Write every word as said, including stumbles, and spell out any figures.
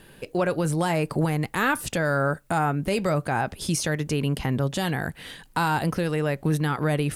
what it was like when after um, they broke up, he started dating Kendall Jenner uh, and clearly like was not ready